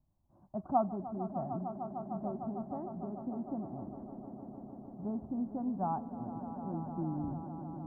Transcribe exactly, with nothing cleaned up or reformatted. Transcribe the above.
It's called Vacation. Vacation, Vacation Incorporated. Vacation dot inc is the